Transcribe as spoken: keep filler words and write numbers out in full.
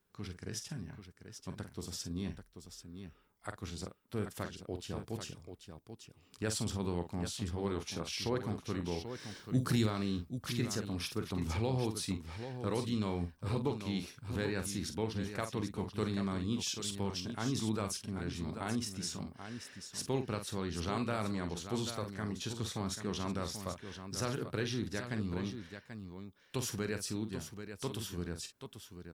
Akože kresťania? No tak to zase nie. Akože za, to je fakt, že odtiaľ potiaľ. Ja som zhodou okolností hovoril včera s človekom, ktorý bol ukrývaný v štyridsiatom štvrtom v Hlohovci rodinou hlbokých veriacich zbožných katolíkov, ktorí nemali nič spoločné ani s ľudáckym režimom, ani s Tisom. Spolupracovali so žandármi alebo s pozostatkami československého žandárstva. Zaž- prežili vďaka nim vojnu. To sú veriaci ľudia. Toto sú veriaci.